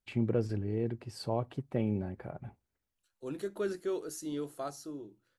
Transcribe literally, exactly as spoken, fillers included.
Jeitinho brasileiro que só aqui tem, né, cara? A única coisa que eu, assim, eu faço.